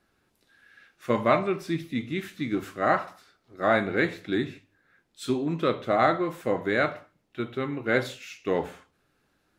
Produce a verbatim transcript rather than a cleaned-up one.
Verwandelt sich die giftige Fracht rein rechtlich zu unter Tage verwertetem Reststoff,